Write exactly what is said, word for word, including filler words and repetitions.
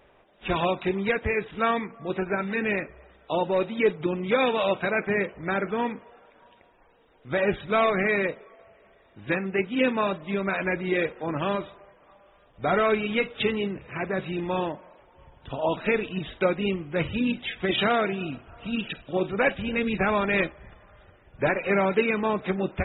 که حاکمیت اسلام متضمن آبادی دنیا و آخرت مردم و اصلاح زندگی مادی و معنوی آنهاست. برای یک چنین هدفی ما تا آخر ایستادیم و هیچ فشاری، هیچ قدرتی نمیتوانه در اراده ما که متقی